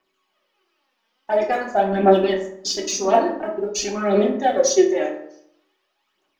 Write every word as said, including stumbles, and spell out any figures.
Alcanzan la madurez sexual aproximadamente a los siete años.